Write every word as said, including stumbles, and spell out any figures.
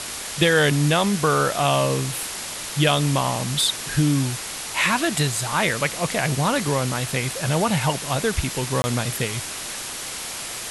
there are a number of young moms who have a desire, like, okay, I want to grow in my faith and I want to help other people grow in my faith.